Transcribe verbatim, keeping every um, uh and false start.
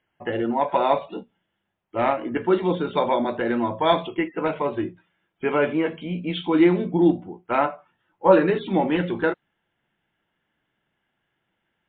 matéria numa pasta, tá? E depois de você salvar a matéria numa pasta, o que, que você vai fazer? Você vai vir aqui e escolher um grupo, tá? Olha, nesse momento eu quero